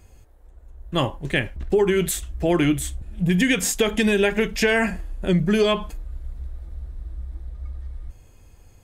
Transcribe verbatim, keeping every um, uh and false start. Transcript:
No, okay. Poor dudes, poor dudes. Did you get stuck in an electric chair and blew up?